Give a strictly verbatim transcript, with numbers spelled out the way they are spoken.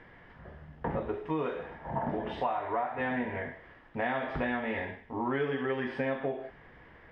of the foot will slide right down in there. Now it's down in. Really, really simple.